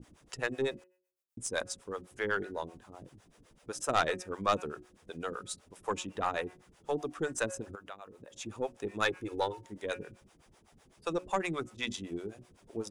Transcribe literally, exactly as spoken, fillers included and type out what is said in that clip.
attendant princess for a very long time. Besides, her mother, the nurse, before she died, told the princess and her daughter that she hoped they might be long together. So the party with Jijiu was